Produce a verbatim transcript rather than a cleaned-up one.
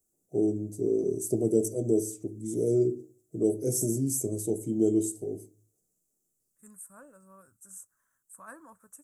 Und äh, ist nochmal ganz anders. Ich glaube, visuell, wenn du auch Essen siehst, dann hast du auch viel mehr Lust drauf. Auf jeden Fall. Also das vor allem auch bei TikTok.